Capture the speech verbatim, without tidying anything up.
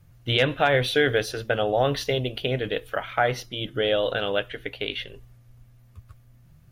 The Empire Service has been a long-standing candidate for high-speed rail and electrification.